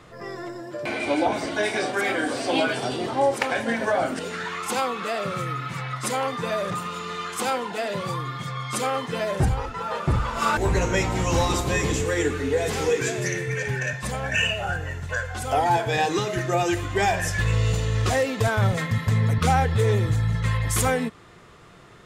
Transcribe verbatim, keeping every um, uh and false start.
The Las Vegas Raiders select Henry Ruggs. Someday, someday, someday, someday. We're gonna make you a Las Vegas Raider. Congratulations. All right, man. Love you, brother. Congrats. Lay down. I got this. Sunday.